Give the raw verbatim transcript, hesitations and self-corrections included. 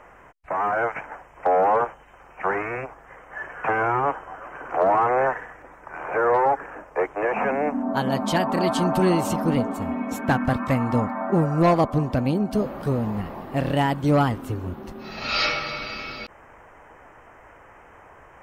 Five, four, three, two, one, zero, ignition. Allacciate le cinture di sicurezza. Sta partendo un nuovo appuntamento con Radio Azimuth.